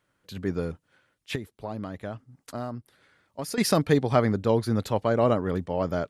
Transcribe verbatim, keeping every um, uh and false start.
to be the chief playmaker. Um, I see some people having the Dogs in the top eight. I don't really buy that.